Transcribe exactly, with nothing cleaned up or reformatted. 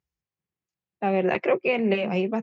La verdad creo que le va a ir bas